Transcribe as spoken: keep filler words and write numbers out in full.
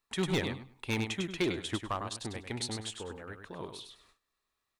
To him came two tailors who promised to make him some extraordinary clothes.